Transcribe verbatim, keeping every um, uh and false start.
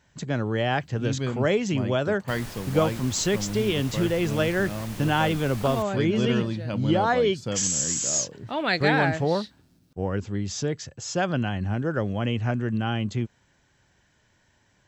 It's going to react to this even crazy like weather. We go from sixty and two days later to not even above oh, freezing. Yikes. Like seven or eight dollars. Oh, my gosh. three one four, four three six, seven nine zero zero or one eight hundred nine two.